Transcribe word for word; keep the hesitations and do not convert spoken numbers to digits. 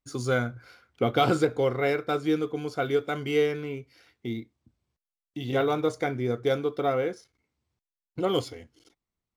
o sea, lo acabas de correr, estás viendo cómo salió tan bien y, y, y ya lo andas candidateando otra vez. No lo sé.